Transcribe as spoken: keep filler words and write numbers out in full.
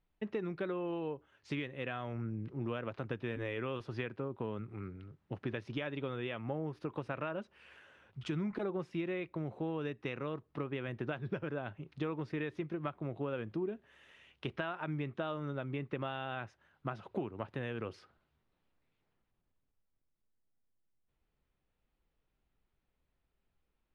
Nunca lo, si bien era un, un lugar bastante tenebroso, ¿cierto? Con un hospital psiquiátrico donde había monstruos, cosas raras, yo nunca lo consideré como un juego de terror propiamente tal, la verdad. Yo lo consideré siempre más como un juego de aventura, que estaba ambientado en un ambiente más, más oscuro, más tenebroso.